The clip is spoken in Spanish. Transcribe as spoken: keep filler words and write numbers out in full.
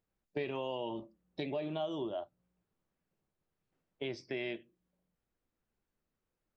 Pero tengo ahí una duda. Este,